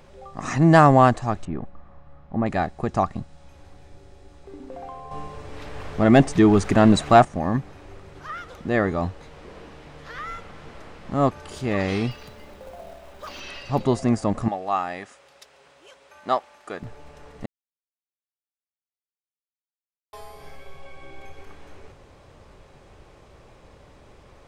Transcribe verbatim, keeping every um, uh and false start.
I do not want to talk to you. Oh my god, quit talking. What I meant to do was get on this platform. There we go. Okay. Hope those things don't come alive. Nope, good.